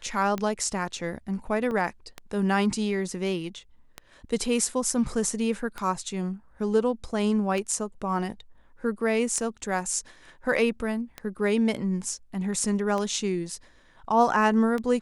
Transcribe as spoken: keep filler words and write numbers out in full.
childlike stature and quite erect, though ninety years of age. The tasteful simplicity of her costume, her little plain white silk bonnet, her gray silk dress, her apron, her gray mittens, and her Cinderella shoes, all admirably